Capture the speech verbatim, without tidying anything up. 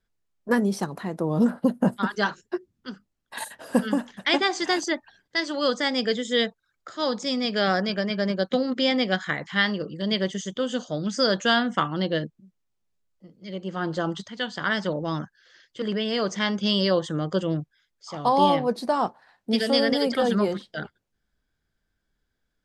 那你想太多了。啊，这样。嗯嗯，哎，但是但是但是我有在那个就是靠近那个那个那个那个东边那个海滩有一个那个就是都是红色砖房那个嗯那个地方，你知道吗？就它叫啥来着？我忘了。就里边也有餐厅，也有什么各种小哦，店。我知道你说的那个那个那个叫什么？我不那个也是，记得。